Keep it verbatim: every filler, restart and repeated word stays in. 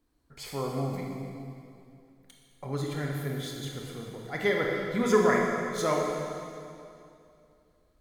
for a movie. Or was he trying to finish the script for a book? I can't remember. He was a writer. So